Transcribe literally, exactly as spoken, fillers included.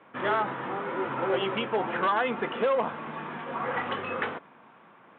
Yeah. Are you people trying to kill us?